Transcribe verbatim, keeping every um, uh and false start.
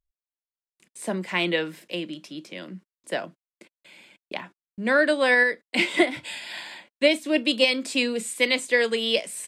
some kind of A B T tune. So, yeah. Nerd alert. This would begin to sinisterly